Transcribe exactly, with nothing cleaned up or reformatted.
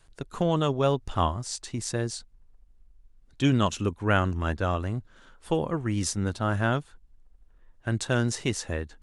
The corner well past, he says. Do not look round, my darling, for a reason that I have, and turns his head